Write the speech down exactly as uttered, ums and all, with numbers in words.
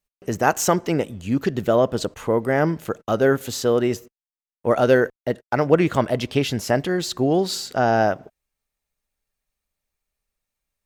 Is that something that you could develop as a program for other facilities or other, I don't, what do you call them, education centers, schools? Uh,